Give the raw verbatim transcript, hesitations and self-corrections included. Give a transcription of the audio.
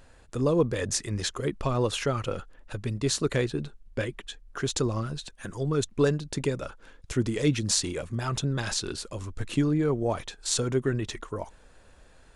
The lower beds in this great pile of strata have been dislocated, baked, crystallized, and almost blended together through the agency of mountain masses of a peculiar white sodogranitic rock.